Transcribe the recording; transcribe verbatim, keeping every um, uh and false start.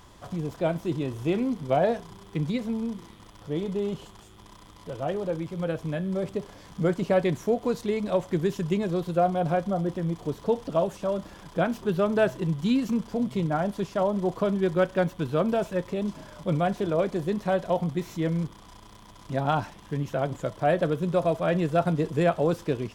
dieses Ganze hier Sinn, weil in diesem Predigt Reihe oder wie ich immer das nennen möchte, möchte ich halt den Fokus legen auf gewisse Dinge, sozusagen dann halt mal mit dem Mikroskop draufschauen, ganz besonders in diesen Punkt hineinzuschauen, wo können wir Gott ganz besonders erkennen. Und manche Leute sind halt auch ein bisschen, ja, ich will nicht sagen verpeilt, aber sind doch auf einige Sachen sehr ausgerichtet.